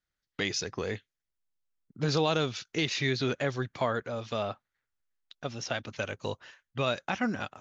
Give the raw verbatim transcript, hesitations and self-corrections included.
basically. There's a lot of issues with every part of uh of this hypothetical, but I don't know.